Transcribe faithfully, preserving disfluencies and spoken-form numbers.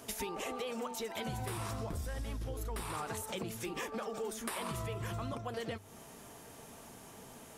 anything. They ain't watching anything. What surname postcode? Nah, that's anything. Metal goes through anything. I'm not one of them.